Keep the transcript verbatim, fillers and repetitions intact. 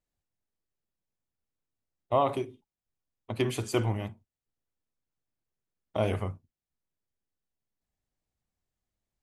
اه اكيد. اكيد مش هتسيبهم يعني. ايوه فاهم.